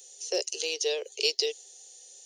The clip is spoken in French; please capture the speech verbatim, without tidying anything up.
The leader est de